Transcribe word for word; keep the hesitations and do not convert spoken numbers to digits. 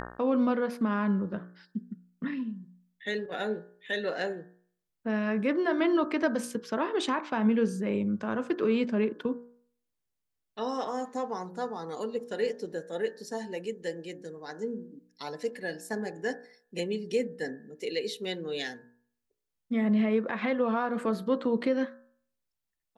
أول مرة أسمع عنه ده. حلو قوي، حلو قوي. فجبنا منه كده، بس بصراحة مش عارفة أعمله إزاي، متعرفي تقولي طريقته؟ اه اه طبعا طبعا، اقول لك طريقته. ده طريقته سهله جدا جدا، وبعدين على فكره السمك ده جميل جدا، ما تقلقيش منه يعني. يعني هيبقى حلو، هعرف أظبطه وكده؟